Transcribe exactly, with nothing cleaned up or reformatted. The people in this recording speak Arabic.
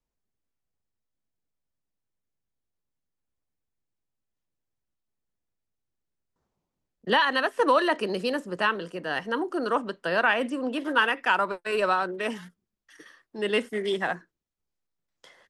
لا انا بس بقول لك ان في ناس بتعمل كده، احنا ممكن نروح بالطياره عادي ونجيب من هناك عربيه بقى ن- نلف بيها.